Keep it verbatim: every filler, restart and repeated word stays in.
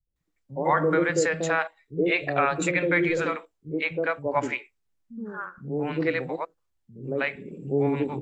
hot beverage से अच्छा एक चिकन पैटीज और एक कप कॉफी वो उनके लिए बहुत लाइक वो उनको